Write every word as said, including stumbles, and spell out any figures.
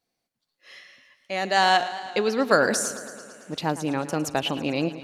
And uh, it was reverse, which has, you know, its own special meaning.